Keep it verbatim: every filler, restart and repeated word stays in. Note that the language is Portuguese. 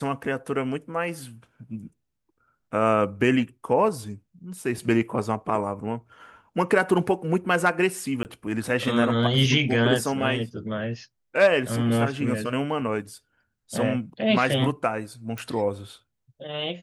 uma criatura muito mais ah, belicose. Não sei se belicose é uma palavra. Uma, uma criatura um pouco muito mais agressiva. Tipo, eles regeneram Aham, e parte do corpo, eles gigantes, são né? E mais. tudo mais. É, eles É um são, são monstro gigantes, são mesmo. nem humanoides. É, São mais enfim. brutais, monstruosos. É,